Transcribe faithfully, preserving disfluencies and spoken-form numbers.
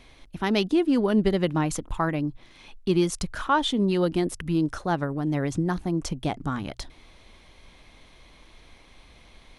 If I may give you one bit of advice at parting, it is to caution you against being clever when there is nothing to get by it.